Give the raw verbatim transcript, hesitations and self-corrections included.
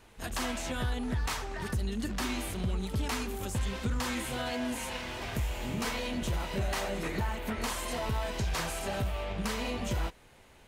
Attention, pretending to be someone you can't be for stupid reasons. Name dropper, you like from the start, just a name drop.